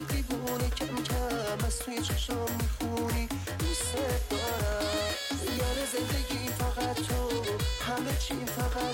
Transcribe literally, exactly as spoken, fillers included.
دیوونه کم کم از توی چشم میخونی دوست دارم. یار زندگی فقط تو، همه چیم فقط